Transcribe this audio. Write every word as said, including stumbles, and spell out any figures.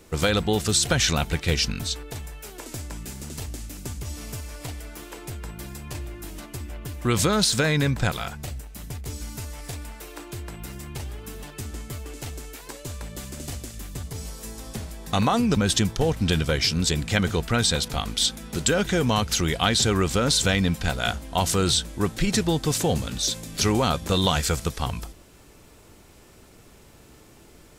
available for special applications. Reverse vane impeller. Among the most important innovations in chemical process pumps, the Derco Mark three I S O reverse vane impeller offers repeatable performance throughout the life of the pump.